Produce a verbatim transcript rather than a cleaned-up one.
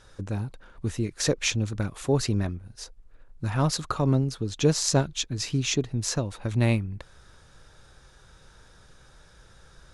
that, with the exception of about forty members, the House of Commons was just such as he should himself have named.